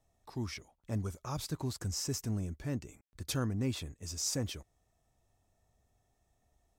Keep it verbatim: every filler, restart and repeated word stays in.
crucial. And with obstacles consistently impending, determination is essential.